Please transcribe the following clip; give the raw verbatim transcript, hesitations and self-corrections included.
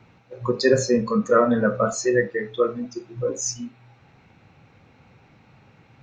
Las cocheras se encontraban en la parcela que actualmente ocupa el C I B.